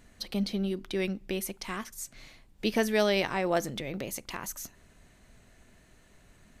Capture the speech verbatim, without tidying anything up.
to continue doing basic tasks, because really I wasn't doing basic tasks.